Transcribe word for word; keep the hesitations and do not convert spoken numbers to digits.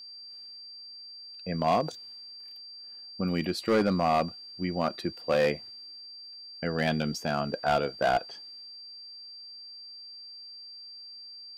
a mob. When we destroy the mob, we want to play a random sound out of that